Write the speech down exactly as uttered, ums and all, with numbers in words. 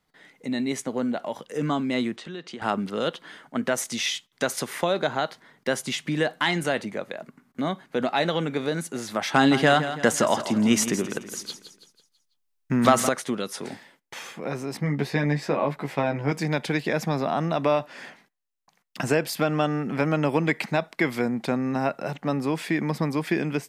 in der nächsten Runde auch immer mehr Utility haben wird und dass die das zur Folge hat, dass die Spiele einseitiger werden. Ne? Wenn du eine Runde gewinnst, ist es wahrscheinlicher, dass du auch die nächste gewinnst. Hm. Was sagst du dazu? Also ist mir bisher nicht so aufgefallen. Hört sich natürlich erstmal so an, aber selbst wenn man, wenn man eine Runde knapp gewinnt, dann hat man so viel, muss man so viel investieren.